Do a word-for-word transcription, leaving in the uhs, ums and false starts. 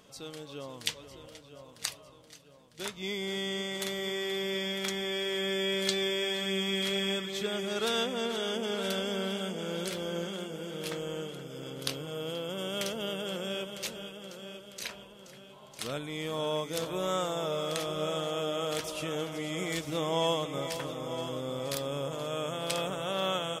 فاطمه جان بگیر چهره ولی عاقبت که میدانم